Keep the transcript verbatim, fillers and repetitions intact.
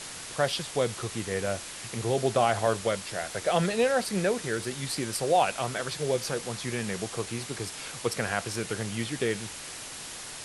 precious web cookie data, and global diehard web traffic. Um, an interesting note here is that you see this a lot. Um, every single website wants you to enable cookies because what's going to happen is that they're going to use your data